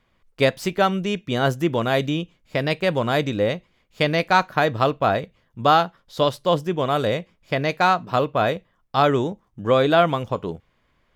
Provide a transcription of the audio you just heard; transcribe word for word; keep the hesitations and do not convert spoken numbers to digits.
capsicum দি পিঁয়াজ দি বনাই দি সেনেকে বনাই দিলে সেনেকা খাই ভাল পায় বা চচ টচ দি বনালে সেনেকা ভাল পায় আৰু ব্ৰইলাৰ মাংসটো